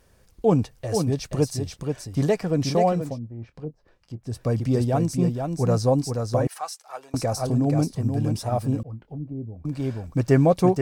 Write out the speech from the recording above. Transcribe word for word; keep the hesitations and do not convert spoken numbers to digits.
Und es und wird spritzig. Es wird spritzig. Die leckeren Schorlen von B-Spritz gibt es bei Bier Jansen oder sonst oder bei fast allen Gastronomen in Wilhelmshaven und Umgebung. Umgebung. Mit dem Motto